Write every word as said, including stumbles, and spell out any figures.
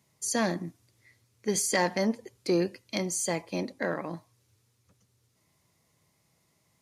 son, the seventh Duke and second Earl.